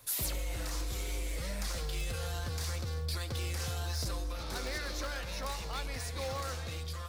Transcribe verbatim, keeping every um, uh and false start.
I'm here to try and trump Jaime score.